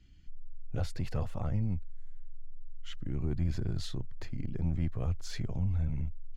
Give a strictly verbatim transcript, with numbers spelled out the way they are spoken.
Lass dich darauf ein. Spüre diese subtilen Vibrationen